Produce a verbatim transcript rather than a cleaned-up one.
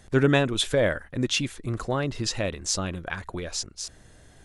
Their demand was fair, and the chief inclined his head in sign of acquiescence.